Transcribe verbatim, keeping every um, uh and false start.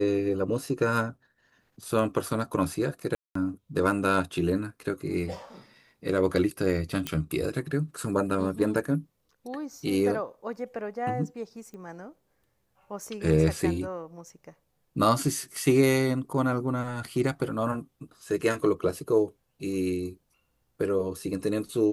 eh, la música son personas conocidas que eran de bandas chilenas. Creo que era vocalista de Chancho en Piedra, creo, que son bandas más bien de Ujú. acá. Uy, sí, Y pero oye, pero ya ujú, es viejísima, ¿no? ¿O siguen eh, sí, sacando música? no, sí, sí, siguen con algunas giras, pero no, no, se quedan con los clásicos, y, pero siguen teniendo su